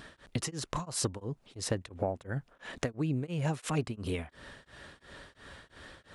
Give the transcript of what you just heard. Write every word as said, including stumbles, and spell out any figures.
"It is possible," he said to Walter, "that we may have fighting here."